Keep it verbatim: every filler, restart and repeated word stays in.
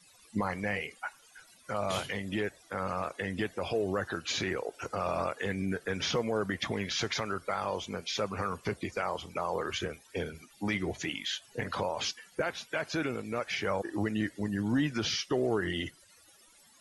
my name uh, and get uh, and get the whole record sealed uh, in in somewhere between six hundred thousand and seven hundred fifty thousand dollars in in legal fees and costs. That's that's it in a nutshell. When you when you read the story